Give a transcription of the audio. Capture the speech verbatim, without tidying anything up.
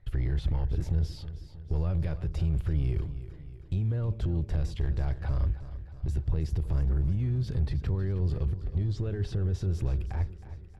For your small business? Well, I've got the team for you. email tool tester dot com is the place to find reviews and tutorials of newsletter services like Act